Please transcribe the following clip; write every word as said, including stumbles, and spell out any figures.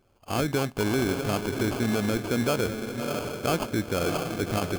I don't believe the competition that makes them better. That's because the competition